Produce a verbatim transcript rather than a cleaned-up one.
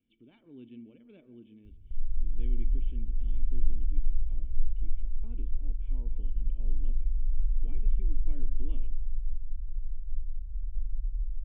for that religion, whatever that religion is, they would be Christians, and I encourage them to do that. All right, let's keep trucking. God is all-powerful and all-loving. Why does he require blood?